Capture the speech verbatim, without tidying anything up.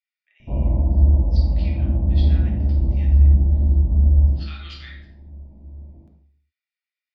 זקוקים לו בשלב ההתפתחותי הזה. חד משמעית.